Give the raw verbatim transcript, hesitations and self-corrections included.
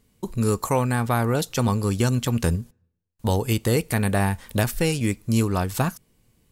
thuốc ngừa coronavirus cho mọi người dân trong tỉnh. Bộ Y tế Canada đã phê duyệt nhiều loại vaccine